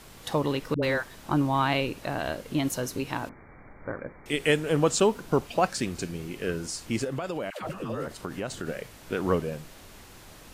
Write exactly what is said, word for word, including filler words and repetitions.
totally clear on why uh, Ian says we have service. And and what's so perplexing to me is, he said, and by the way, I talked to another expert yesterday that wrote in,